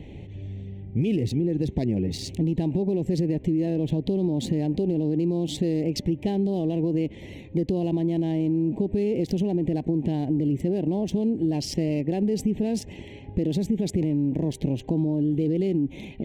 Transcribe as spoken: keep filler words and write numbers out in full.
Miles, miles de españoles. Ni tampoco el cese de actividad de los autónomos. Eh, Antonio, lo venimos eh, explicando a lo largo de, de toda la mañana en COPE. Esto es solamente la punta del iceberg, ¿no? Son las eh, grandes cifras, pero esas cifras tienen rostros, como el de Belén.